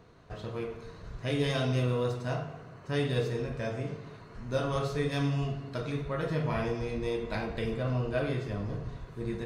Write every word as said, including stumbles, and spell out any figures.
સફાઈ થઈ જાય, અન્ય વ્યવસ્થા થઈ જશે ને ત્યાંથી દર વર્ષે જેમ તકલીફ પડે છે પાણીની ને ટેન્કર મંગાવીએ છીએ અમે એ રીતે